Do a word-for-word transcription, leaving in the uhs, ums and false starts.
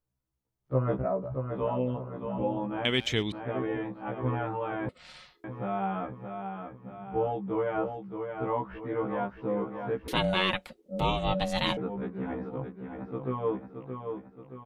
To je pravda. To, je to, pravda. to bolo najväčšie úsilie, ako náhle sa, sa, sa bol dojazd troch, štyroch jazdcov Sepp Van Mark bol vôbec rád. Toto, toto, toto